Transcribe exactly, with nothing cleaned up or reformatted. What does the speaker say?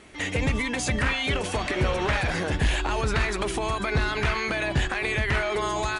And if you disagree, you don't fucking know rap. I was nice before, but now I'm done better. I need a girl going wild.